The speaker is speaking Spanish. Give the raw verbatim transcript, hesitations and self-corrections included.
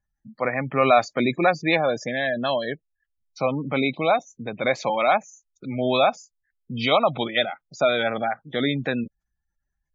por ejemplo, las películas viejas de cine de noir son películas de tres horas, mudas. Yo no pudiera, o sea, de verdad, yo lo intenté.